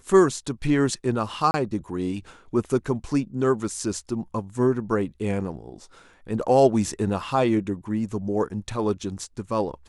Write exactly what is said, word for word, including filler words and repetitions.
First appears in a high degree with the complete nervous system of vertebrate animals, and always in a higher degree the more intelligence develops.